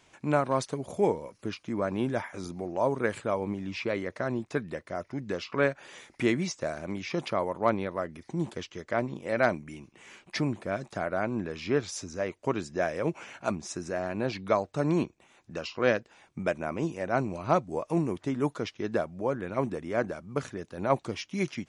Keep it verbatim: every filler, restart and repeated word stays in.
ناڕاستەوخۆ پشتیوانی لە حزب الله و ڕێکخراوە میلیشیاییەکانی تر دەکات و دەشڕێ پێویستە هەمیشە چاوەڕوانی ڕاگرتنی کەشتیەکانی ئێران بین، چونکە تاران لە ژێر سزای قورسدایە و ئەم سزایانەش گاڵتە نین. دەشڵێت بەرنامەی ئێران وەها بووە ئەو نەوتەی لەو کەشتیەدا بووە لە ناو دەریادا بخرێتە ناو کەشتیەکی